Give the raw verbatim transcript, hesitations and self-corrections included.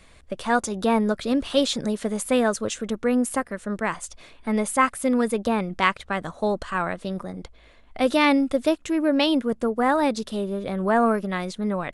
The Celt again looked impatiently for the sails which were to bring succor from Brest, and the Saxon was again backed by the whole power of England. Again, the victory remained with the well-educated and well-organized Manort.